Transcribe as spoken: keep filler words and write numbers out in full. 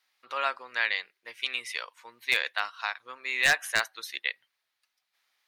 Antolakundearen definizio, funtzio eta jardunbideak zehaztu ziren.